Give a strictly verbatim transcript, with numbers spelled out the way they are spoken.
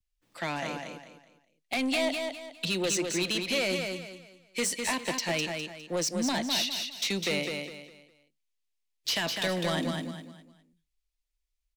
cried. And yet he was a greedy pig. His appetite was much too big. Chapter one.